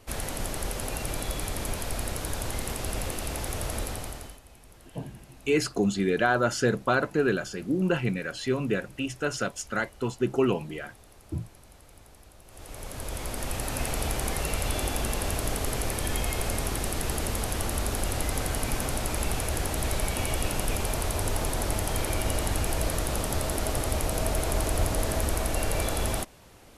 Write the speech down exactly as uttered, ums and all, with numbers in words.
Es considerada ser parte de la segunda generación de artistas abstractos de Colombia.